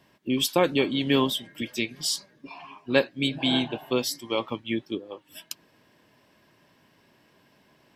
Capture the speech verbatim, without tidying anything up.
You start your emails with greetings. Let me be the first to welcome you to Earth.